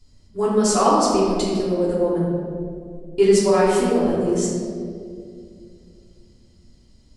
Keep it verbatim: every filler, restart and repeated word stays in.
One must always be particular with a woman. It is what I feel, at least.